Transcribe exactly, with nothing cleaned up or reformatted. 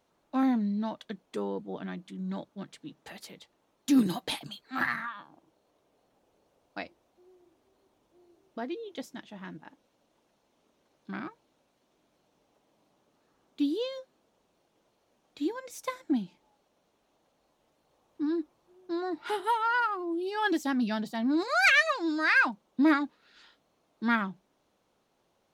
I am not adorable and I do not want to be petted. Do not pet me. Wait. Why didn't you just snatch your hand back? Meow? Do you... Do you understand me? Mm, mm, you understand me, you understand. Meow, meow, meow, meow.